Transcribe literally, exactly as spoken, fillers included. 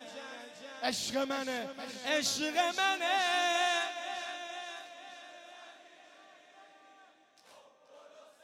عشق منه عشق منه